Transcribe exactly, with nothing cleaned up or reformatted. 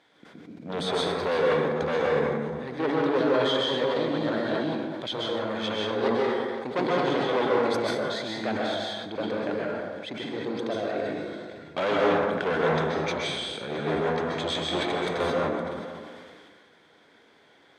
No sé si trae, trae... Efectivamente, yo a eso sería que mañana allí, pasado mañana en Sassó. ¿En cuántos años has jugado sin ganas durante la carrera? Si te gusta la idea. Hay realmente muchos, hay realmente muchos sitios que he estado